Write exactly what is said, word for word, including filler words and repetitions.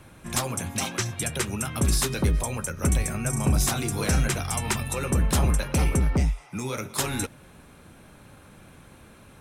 Taumata, Yataruna, Abisuda, Pomata, Rata, and Mama Sally, who are under the Avama, Columba, Taumata, Nuara Colo.